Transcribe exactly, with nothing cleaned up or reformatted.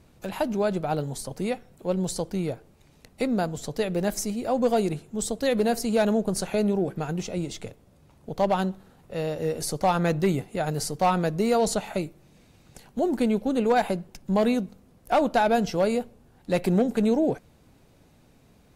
الحج واجب على المستطيع، والمستطيع إما مستطيع بنفسه أو بغيره. مستطيع بنفسه يعني ممكن صحيا يروح ما عندوش أي إشكال، وطبعا استطاعة مادية، يعني استطاعة مادية وصحية. ممكن يكون الواحد مريض أو تعبان شوية لكن ممكن يروح.